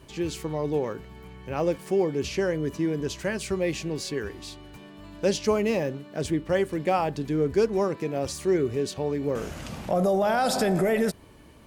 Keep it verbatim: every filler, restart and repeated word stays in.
messages from our Lord, and I look forward to sharing with you in this transformational series. Let's join in as we pray for God to do a good work in us through His holy word. On the last and greatest